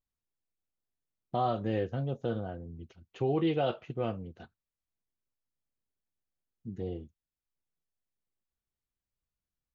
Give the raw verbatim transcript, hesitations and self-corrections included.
아, 네, 삼겹살은 아닙니다. 조리가 필요합니다. 네,